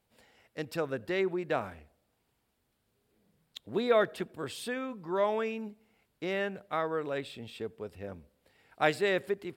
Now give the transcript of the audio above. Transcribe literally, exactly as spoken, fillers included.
until the day we die. We are to pursue growing in our relationship with Him. Isaiah fifty,